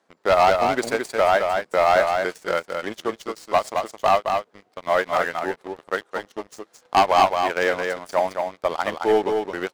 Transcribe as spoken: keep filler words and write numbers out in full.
umgesetzt bereits im Bereich des Windschutzes, Wasserbauten, der neuen Agentur für Bevölkerungsschutz, aber auch die Reorganisation der Leinburg,